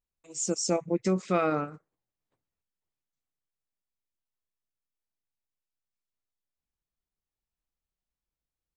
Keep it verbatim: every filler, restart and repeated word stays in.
Nossa, eu sou muito fã.